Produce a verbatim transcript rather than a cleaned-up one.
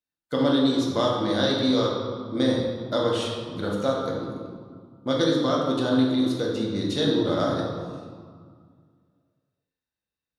کملنی اس باغ میں آئے گی اور میں اوش گرفتار کروں گا، مگر اس بات کو جاننے کے لیے اس کا جی بے چین ہو رہا ہے